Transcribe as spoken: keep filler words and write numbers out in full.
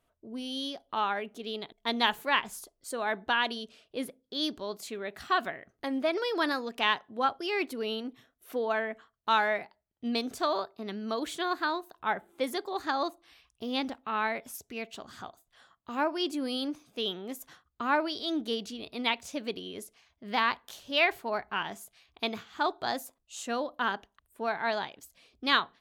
we are getting enough rest so our body is able to recover. And then we want to look at what we are doing for our mental and emotional health, our physical health, and our spiritual health. Are we doing things? Are we engaging in activities that care for us and help us show up for our lives? Now,